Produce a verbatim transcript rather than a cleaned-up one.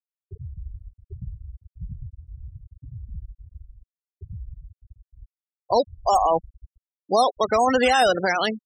Oh, uh-oh. Well, we're going to the island, apparently.